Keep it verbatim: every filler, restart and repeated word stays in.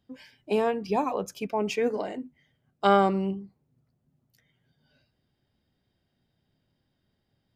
And yeah, let's keep on choogling. Um,